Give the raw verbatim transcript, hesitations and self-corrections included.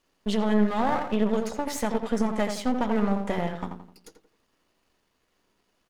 Environnement, il retrouve sa représentation parlementaire.